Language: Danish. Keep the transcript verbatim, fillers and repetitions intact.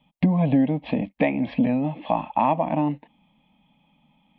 Du har lyttet til dagens leder fra Arbejderen.